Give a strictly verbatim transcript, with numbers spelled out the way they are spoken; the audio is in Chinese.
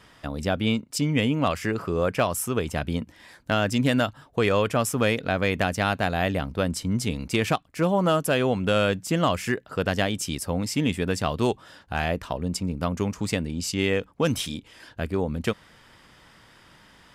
两位嘉宾金元英老师和赵思维嘉宾。那今天呢，会由赵思维来为大家带来两段情景介绍，之后呢，再由我们的金老师和大家一起从心理学的角度来讨论情景当中出现的一些问题，来给我们正